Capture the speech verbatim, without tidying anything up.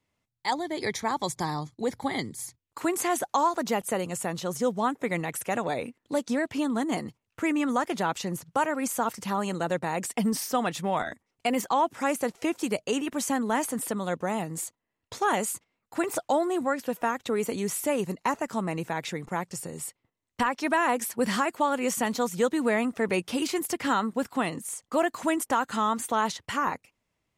Elevate your travel style with Quince. Quince has all the jet-setting essentials you'll want for your next getaway, like European linen, premium luggage options, buttery soft Italian leather bags, and so much more. And is all priced at fifty to eighty percent less than similar brands. Plus, Quince only works with factories that use safe and ethical manufacturing practices. Pack your bags with high-quality essentials you'll be wearing for vacations to come with Quince. Go to quince.com slash pack